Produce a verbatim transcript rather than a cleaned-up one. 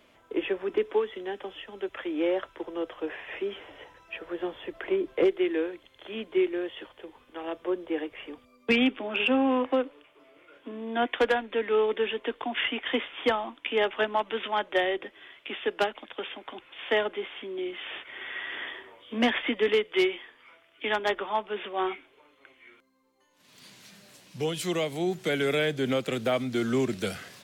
Et je vous dépose une intention de prière pour notre fils. Je vous en supplie, aidez-le, guidez-le surtout dans la bonne direction. Oui, bonjour. Notre-Dame de Lourdes, je te confie Christian qui a vraiment besoin d'aide, qui se bat contre son cancer des sinus. Merci de l'aider. Il en a grand besoin. Bonjour à vous, pèlerins de Notre-Dame de Lourdes.